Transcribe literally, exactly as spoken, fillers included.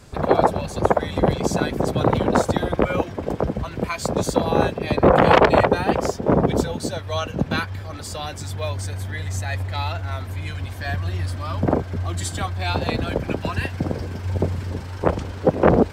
The car as well, so it's really, really safe. There's one here on the steering wheel, on the passenger side, and cabin airbags, which is also right at the back on the sides as well. So it's a really safe car um, for you and your family as well. I'll just jump out and open the bonnet.